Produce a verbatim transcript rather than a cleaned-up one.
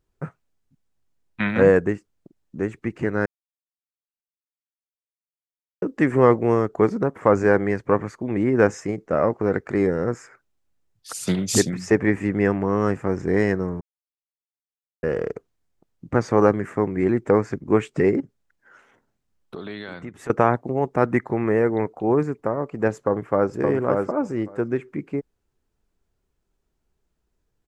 Uhum. É, desde, desde pequena eu tive alguma coisa, né, pra fazer as minhas próprias comidas, assim e tal, quando era criança. Sim, Sempre, sim. sempre vi minha mãe fazendo, o pessoal da minha família, então eu sempre gostei. Tô E, ligado. tipo, se eu tava com vontade de comer alguma coisa e tal, que desse pra me fazer, eu ia lá e fazia. Então, desde pequeno.